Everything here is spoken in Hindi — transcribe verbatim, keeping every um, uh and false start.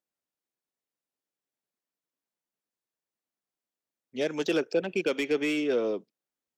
यार मुझे लगता है ना कि कभी-कभी अ